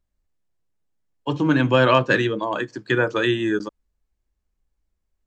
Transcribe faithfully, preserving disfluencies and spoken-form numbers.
اوتومان امباير اه تقريبا، اه اكتب كده هتلاقيه.